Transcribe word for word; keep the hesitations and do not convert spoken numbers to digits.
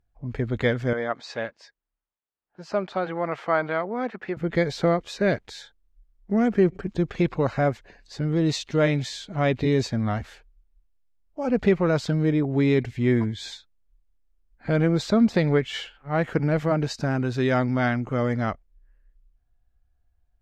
when people get very upset. And sometimes you want to find out, why do people get so upset? Why do people have some really strange ideas in life? Why do people have some really weird views? And it was something which I could never understand as a young man growing up.